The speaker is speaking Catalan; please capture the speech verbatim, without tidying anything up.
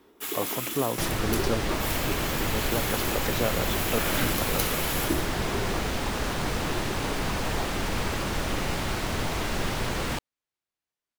El fons blau simbolitza el mar i les línies blanques platejades representen les ones.